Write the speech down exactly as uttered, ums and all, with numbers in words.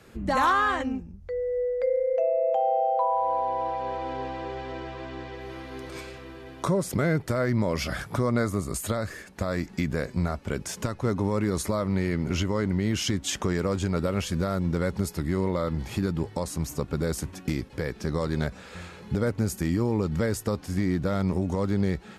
done. Ko sme, taj može. Ko ne zna za strah, taj ide napred. Tako je govorio slavni Živojin Mišić, koji je rođen na današnji dan devetnaestog jula hiljadu osamsto pedeset pete. godine. devetnaesti jul, dvestoti dan u godini,